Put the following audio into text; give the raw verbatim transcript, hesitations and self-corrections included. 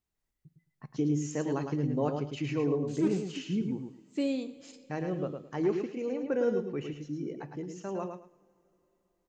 aquele celular, aquele Nokia tijolão bem antigo. Sim. Caramba, aí eu fiquei lembrando, poxa, que aquele celular